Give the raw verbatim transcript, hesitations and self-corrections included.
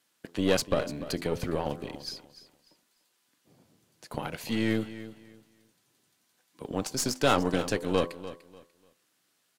Click the yes button to go through all of these. It's quite a few. But once this is done, we're going to take a look